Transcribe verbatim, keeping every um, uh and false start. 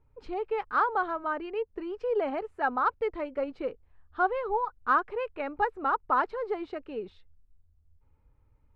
છે કે આ મહામારીની ત્રીજી લહેર સમાપ્ત થઈ ગઈ છે. હવે હું આખરે કેમ્પસમાં પાછો જઈ શકીશ.